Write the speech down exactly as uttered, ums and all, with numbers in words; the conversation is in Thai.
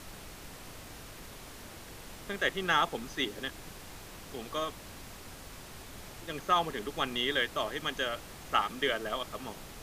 ตั้งแต่ที่น้าผมเสียเนี่ยผมก็ยังเศร้ามาถึงทุกวันนี้เลยต่อให้มันจะสามเดือนแล้วอะครับหมอ